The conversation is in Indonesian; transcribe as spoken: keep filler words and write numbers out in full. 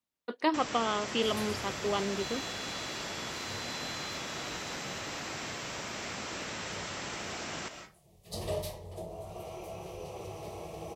Kah apa film satuan gitu?